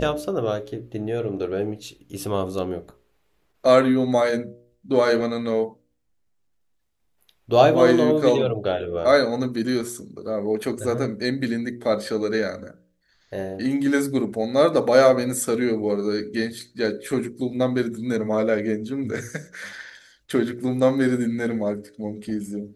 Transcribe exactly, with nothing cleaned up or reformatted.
Yapsana, belki dinliyorumdur. Benim hiç isim hafızam yok. Are you mine? Do I wanna know? Do I Why Wanna you Know'u call? biliyorum galiba. Ay onu biliyorsundur abi. O çok Aha. zaten en bilindik parçaları yani. Evet. İngiliz grup. Onlar da bayağı beni sarıyor bu arada. Genç, ya çocukluğumdan beri dinlerim. Hala gencim de. Çocukluğumdan beri dinlerim Arctic Monkeys'i.